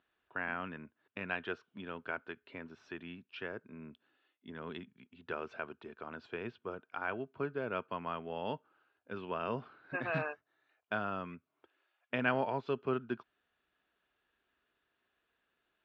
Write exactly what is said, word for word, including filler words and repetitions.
ground, and and I just you know got the Kansas City Chet, and you know he, he does have a dick on his face, but I will put that up on my wall as well. um, and I will also put the